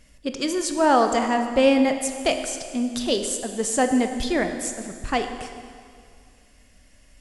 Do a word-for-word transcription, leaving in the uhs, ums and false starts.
It is as well to have bayonets fixed in case of the sudden appearance of a pike.